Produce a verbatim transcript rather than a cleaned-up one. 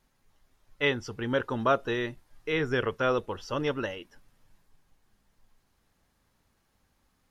En su primer combate, es derrotado por Sonya Blade.